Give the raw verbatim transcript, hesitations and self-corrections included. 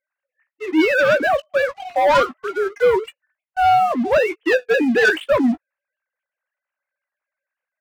Yeah, that's been hard for their coach. Oh, Blake, isn't there some...